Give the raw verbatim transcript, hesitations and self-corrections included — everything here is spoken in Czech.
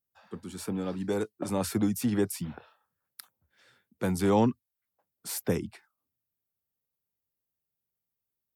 protože jsem měl na výběr z následujících věcí. Penzion, steak.